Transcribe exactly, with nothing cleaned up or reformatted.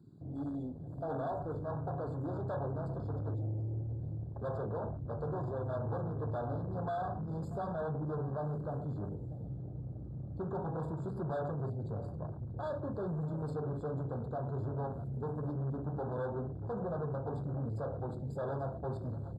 I ona, to jest nam pokazuje, że ta wojna jest troszeczkę dziwna. Dlaczego? Dlatego, że na wojnie totalnej nie ma miejsca na odbudowywanie tkanki żywej. Tylko po prostu wszyscy walczą do zwycięstwa. A tutaj widzimy sobie wszędzie tę tkankę żywą w odpowiednim wieku poborowym, choćby nawet na polskich ulicach, w polskich salonach, w polskich